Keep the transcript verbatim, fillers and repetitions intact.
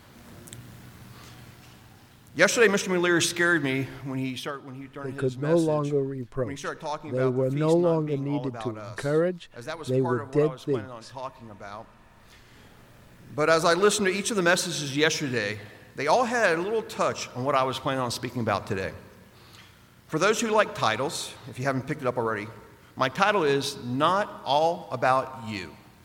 Yesterday, Mister Mueller scared me when he started when he during his message. They could no longer reproach. When he started talking about the feast not being all about us. They were no longer needed to encourage. As that was they part were of what I was things. planning on talking about. But as I listened to each of the messages yesterday, they all had a little touch on what I was planning on speaking about today. For those who like titles, if you haven't picked it up already, my title is Not All About You.